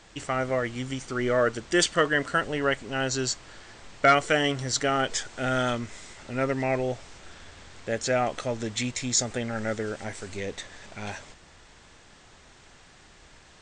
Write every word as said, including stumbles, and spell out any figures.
U V five R, U V three R that this program currently recognizes. Baofeng has got um, another model that's out called the G T something or another, I forget. Uh,